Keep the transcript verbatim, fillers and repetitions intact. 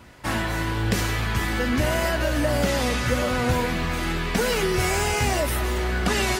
They never let go. We live, we